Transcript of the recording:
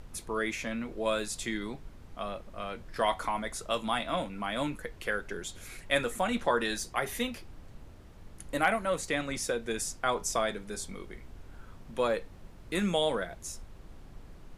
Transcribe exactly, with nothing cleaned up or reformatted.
inspiration was to uh, uh, draw comics of my own, my own characters. And the funny part is, I think, and I don't know if Stan Lee said this outside of this movie, but in Mallrats,